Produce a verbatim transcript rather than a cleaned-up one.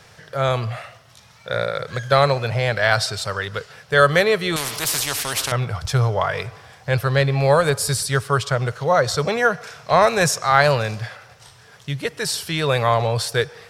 Um, uh, McDonald and Hand asked this already, but there are many of you, this is your first time to Hawaii, and for many more, that's this is your first time to Kauai. So when you're on this island, you get this feeling almost that